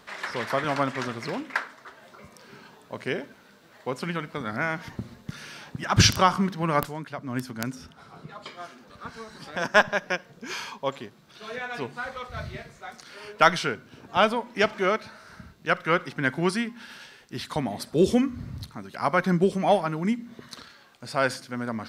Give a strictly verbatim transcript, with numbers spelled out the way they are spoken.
So, jetzt warte ich noch meine Präsentation. Okay. Wolltest du nicht noch die Präsentation? Die Absprachen mit den Moderatoren klappen noch nicht so ganz. Die Absprachen mit den Moderatoren? Okay. So, ja, so. Die Zeit läuft ab jetzt. Dankeschön. Also, ihr habt gehört, ihr habt gehört, ich bin der Kosi. Ich komme aus Bochum. Also ich arbeite in Bochum auch an der Uni. Das heißt, wenn wir da mal